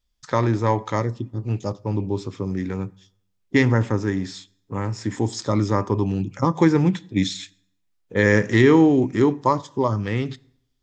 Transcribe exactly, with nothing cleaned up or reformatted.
Fiscalizar o cara que paga um cartão do Bolsa Família, né? Quem vai fazer isso, né? Se for fiscalizar todo mundo. É uma coisa muito triste. É, eu, eu particularmente